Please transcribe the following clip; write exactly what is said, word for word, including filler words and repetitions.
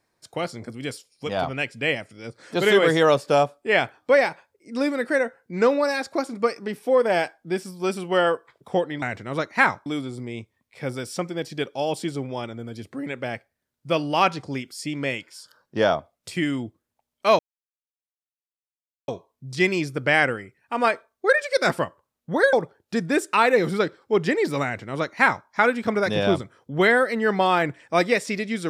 question because we just flipped yeah. to the next day after this. Just anyways, superhero stuff. Yeah. But yeah, leaving the crater, no one asked questions. But before that, this is this is where Courtney Lantern. I was like, how? Loses me because it's something that she did all season one and then they just bring it back. The logic leap she makes. Yeah. To, oh, oh, Jenny's the battery. I'm like, where did you get that from? Where did this idea? She's like, well, Jenny's the lantern. I was like, how? How did you come to that yeah. conclusion? Where in your mind, like, yes, he did use the